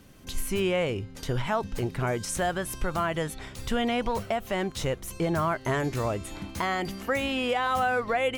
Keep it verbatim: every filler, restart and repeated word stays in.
C A to help encourage service providers to enable F M chips in our Androids and free our radio